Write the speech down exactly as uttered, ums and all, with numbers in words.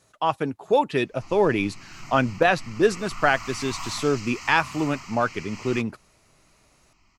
often quoted authorities on best business practices to serve the affluent market, including